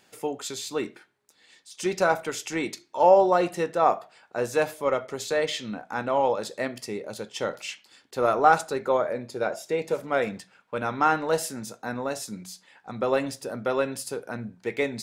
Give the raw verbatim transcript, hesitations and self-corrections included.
folks asleep. Street after street, all lighted up as if for a procession, and all as empty as a church, till at last I got into that state of mind when a man listens and listens and begins to and begins to and begins